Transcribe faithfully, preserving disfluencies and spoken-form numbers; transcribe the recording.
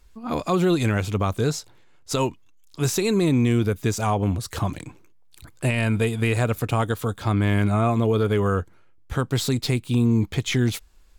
I was really interested about this. So the Sandman knew that this album was coming, and they, they had a photographer come in. I don't know whether they were purposely taking pictures